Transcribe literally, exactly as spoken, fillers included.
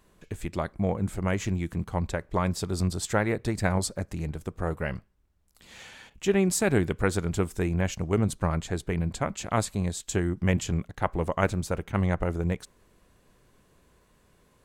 If you'd like more information, you can contact Blind Citizens Australia. Details at the end of the program. Janine Sadhu, the president of the National Women's Branch, has been in touch, asking us to mention a couple of items that are coming up over the next